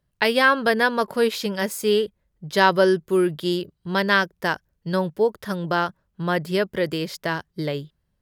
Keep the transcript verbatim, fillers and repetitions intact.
ꯑꯌꯥꯝꯕꯅ ꯃꯈꯣꯏꯁꯤꯡ ꯑꯁꯤ ꯖꯕꯜꯄꯨꯔꯒꯤ ꯃꯅꯥꯛꯇ ꯅꯣꯡꯄꯣꯛ ꯊꯪꯕ ꯃꯙ꯭ꯌ ꯄ꯭ꯔꯗꯦꯁꯇ ꯂꯩ꯫